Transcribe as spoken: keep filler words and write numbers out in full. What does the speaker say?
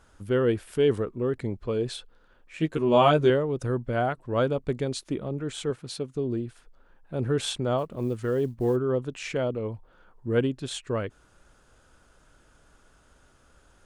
very favorite lurking place. She could lie there with her back right up against the undersurface of the leaf, and her snout on the very border of its shadow, ready to strike.